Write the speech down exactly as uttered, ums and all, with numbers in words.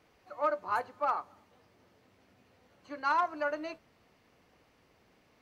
और भाजपा चुनाव लड़ने